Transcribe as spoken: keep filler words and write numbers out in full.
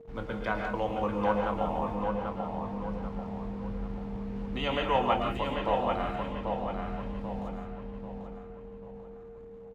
มันเป็นการปลงบนนนนะมองนนนะมองนี่ยังไม่รวมวันที่ฝนตกนะฝนตกนะ